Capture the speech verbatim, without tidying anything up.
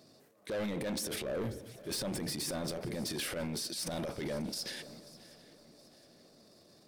going against the flow. There's some things he stands up against, his friends stand up against.